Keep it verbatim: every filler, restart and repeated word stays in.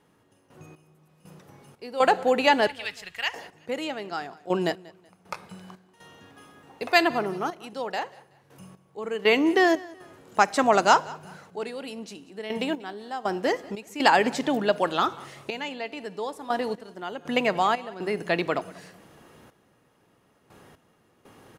இதோட பொடியா நறுக்கி வச்சிருக்கிற பெரிய வெங்காயம் ஒன்று. இப்போ என்ன பண்ணணும்னா இதோட ஒரு ரெண்டு பச்சை மிளகா, ஒரே ஒரு இஞ்சி, இது ரெண்டையும் நல்லா வந்து மிக்சியில் அடிச்சுட்டு உள்ளே போடலாம். ஏன்னா இல்லாட்டி இது தோசை மாதிரி ஊற்றுறதுனால பிள்ளைங்க வாயில் வந்து இது கடிபடும்.